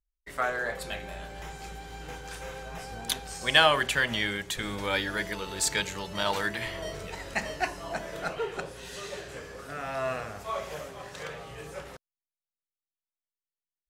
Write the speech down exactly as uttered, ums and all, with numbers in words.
Street Fighter X Mega Man. We now return you to uh, your regularly scheduled Mallard.